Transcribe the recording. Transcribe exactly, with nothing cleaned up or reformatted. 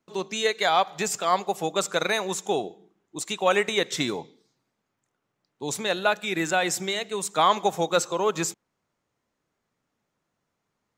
ہوتی ہے کہ آپ جس کام کو فوکس کر رہے ہیں اس کو اس کی کوالٹی اچھی ہو. تو اس میں اللہ کی رضا اس میں ہے کہ اس کام کو فوکس کرو جس